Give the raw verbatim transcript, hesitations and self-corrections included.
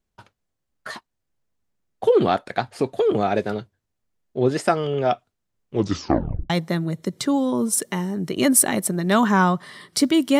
か、コンはあったか？そう、コンはあれだな。おじさんが。おじさん。Provide them with the tools and the insights and the know-how to begin